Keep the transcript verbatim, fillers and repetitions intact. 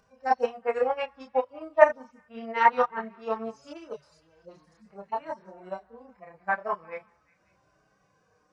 que integró un equipo interdisciplinario antihomicidios del Secretario de Seguridad Pública, Ricardo Rex.